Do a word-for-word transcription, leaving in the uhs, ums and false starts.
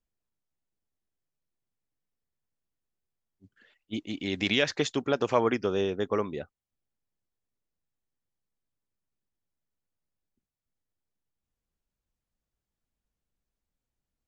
¿Y, y- y dirías que es tu plato favorito de, de Colombia?